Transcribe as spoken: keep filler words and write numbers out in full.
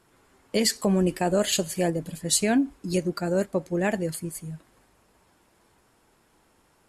Es comunicador social de profesión y educador popular de oficio.